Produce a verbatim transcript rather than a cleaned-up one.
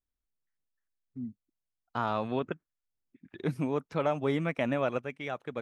हम्म। हाँ वो तो वो थोड़ा वही मैं कहने वाला था कि आपके